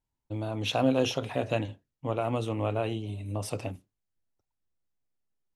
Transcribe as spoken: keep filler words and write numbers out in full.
ما مش عامل اي اشتراك لحاجه تانية، ولا امازون ولا اي منصه تانية.